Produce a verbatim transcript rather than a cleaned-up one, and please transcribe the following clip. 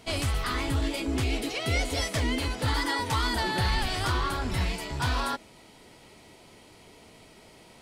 I only need a kiss and you're gonna wanna ride all night, all